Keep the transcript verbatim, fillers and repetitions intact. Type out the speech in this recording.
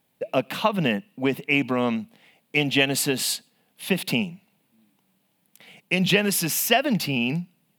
a covenant with Abram in Genesis fifteen. In Genesis seventeen,